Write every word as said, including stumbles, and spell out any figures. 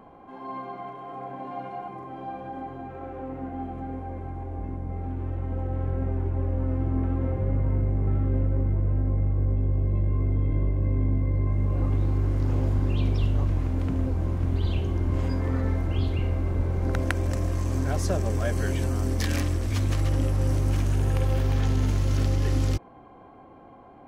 Have a live version on here.